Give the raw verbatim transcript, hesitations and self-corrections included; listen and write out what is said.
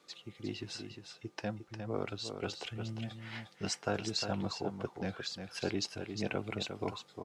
Кризис и темпы его распространения заставили самых опытных специалистов мира врасплох.